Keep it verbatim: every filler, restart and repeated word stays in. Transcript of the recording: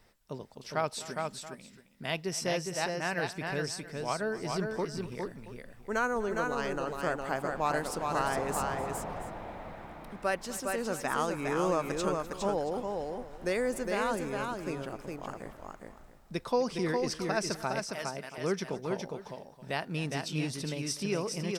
a local trout stream. Trout stream. Magda says Magda that says matters that because, matters because water, water is important, is important here. here. We're not only We're relying not only on for our private, private water, water supplies, supplies but just but as there's just a value, value of a chunk of, of coal, coal, there is a value, value of a clean drop of water. water. The coal the here coal is classified, is classified as metallurgical, metallurgical coal. coal. That means that it's used to make steel in a